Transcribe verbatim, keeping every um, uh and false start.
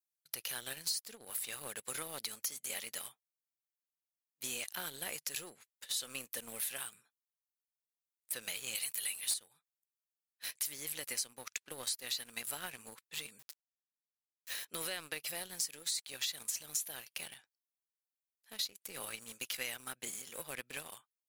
återkallar en strof jag hörde på radion tidigare idag. Vi är alla ett rop som inte når fram. För mig är det inte längre så. Tvivlet är som bortblåst och jag känner mig varm och upprymd. Novemberkvällens rusk gör känslan starkare. Här sitter jag i min bekväma bil och har det bra.